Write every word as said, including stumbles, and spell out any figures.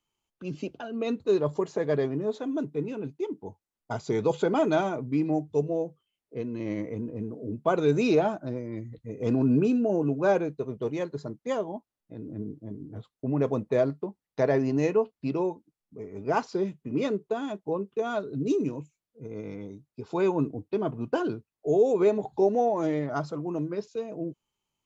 principalmente de la Fuerza de Carabineros, se han mantenido en el tiempo. Hace dos semanas vimos cómo en, en, en un par de días, eh, en un mismo lugar territorial de Santiago, en, en, en la comuna de Puente Alto, Carabineros tiró eh, gases, pimienta contra niños, eh, que fue un, un tema brutal. O vemos cómo eh, hace algunos meses un